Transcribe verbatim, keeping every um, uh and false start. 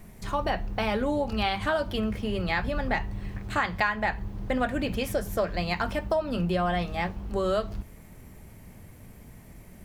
ชอบแบบแปรรูปไงถ้าเรากินคลีนเงี้ยพี่มันแบบผ่านการแบบเป็นวัตถุดิบที่สดๆอะไรเงี้ยเอาแค่ต้มอย่างเดียวอะไรอย่างเงี้ยเวิร์ก